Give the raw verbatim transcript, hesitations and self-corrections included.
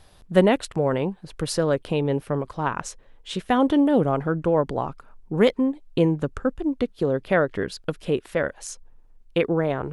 The next morning, as Priscilla came in from a class, she found a note on her door block, written in the perpendicular characters of Kate Ferris. It ran,